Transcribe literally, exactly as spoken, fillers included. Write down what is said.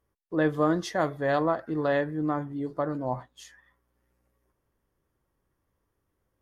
Levante a vela e leve o navio para o norte.